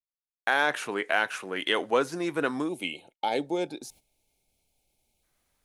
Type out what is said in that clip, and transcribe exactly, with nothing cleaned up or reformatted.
Actually actually, it wasn't even a movie. I would s